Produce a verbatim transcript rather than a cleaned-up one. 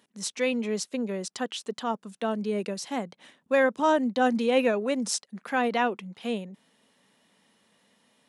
The stranger's fingers touched the top of Don Diego's head, whereupon Don Diego winced and cried out in pain.